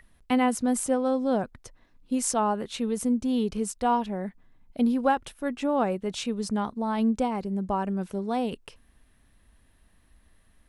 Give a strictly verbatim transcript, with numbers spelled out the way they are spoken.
And as Messala looked, he saw that she was indeed his daughter, and he wept for joy that she was not lying dead in the bottom of the lake.